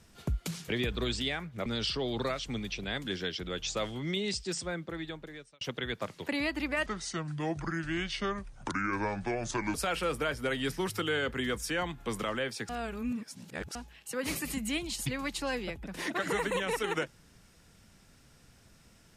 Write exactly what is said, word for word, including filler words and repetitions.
Привет, друзья. Шоу «Раш» мы начинаем. Ближайшие два часа вместе с вами проведем. Привет, Саша. Привет, Артур. Привет, ребята. Всем добрый вечер. Привет, Антон. Салют. Саша, здрасте, дорогие слушатели. Привет всем. Поздравляю всех. Сегодня, кстати, день счастливого человека. Как-то это не особенно...